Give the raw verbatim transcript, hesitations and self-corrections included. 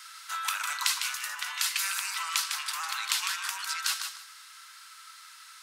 Guerra con i demoni che arrivano puntuali come conti da